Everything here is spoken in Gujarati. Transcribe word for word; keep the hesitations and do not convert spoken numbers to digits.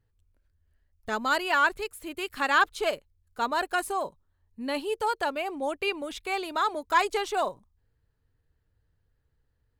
તમારી આર્થિક સ્થિતિ ખરાબ છે! કમર કસો, નહીં તો તમે મોટી મુશ્કેલીમાં મુકાઈ જશો.